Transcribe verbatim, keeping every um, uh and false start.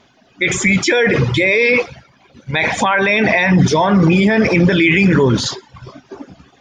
It featured Guy McFarlane and John Meehan in the leading roles.